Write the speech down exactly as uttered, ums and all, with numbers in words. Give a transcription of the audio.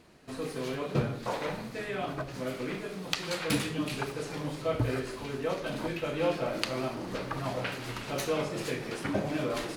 Sociālo jautājumu skatījām, vai par līdzekļu mums ir par ziņot, bet tas ir mums kārtējies kolēģi jautājums, ir tādi jautājumi, kā nav. Tāds vēlas izteikties, nevēlas.